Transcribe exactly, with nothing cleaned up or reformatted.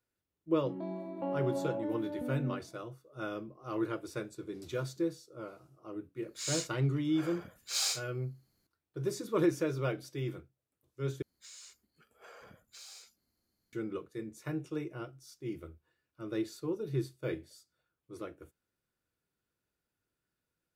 Well, I would certainly want to defend myself. Um, I would have a sense of injustice. Uh, I would be upset, angry even. Um, but this is what it says about Stephen. Verse fifteen, looked intently at Stephen, and they saw that his face was like the